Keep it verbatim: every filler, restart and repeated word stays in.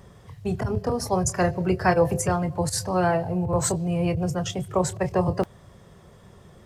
Vítam to. Slovenská republika je oficiálny postoj a môj osobný je jednoznačne v prospech tohoto